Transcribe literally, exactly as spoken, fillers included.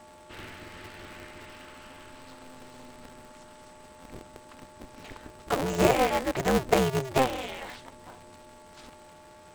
Oh yeah, look at those babies there.